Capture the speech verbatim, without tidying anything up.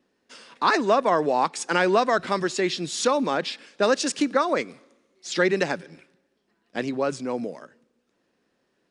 I love our walks and I love our conversations so much that let's just keep going straight into heaven. And he was no more.